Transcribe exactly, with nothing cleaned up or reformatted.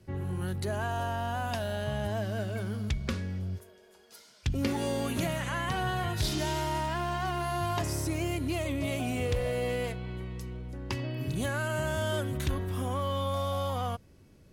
我也爱下新年月夜，娘可怕。